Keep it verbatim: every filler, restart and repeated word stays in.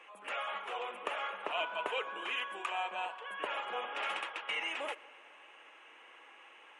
Apa kondo ipo baba.